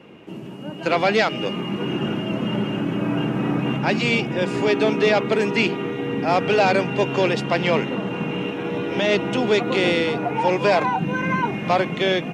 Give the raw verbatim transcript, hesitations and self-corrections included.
trabajando. Allí fue donde aprendí a hablar un poco el español. Me tuve que volver porque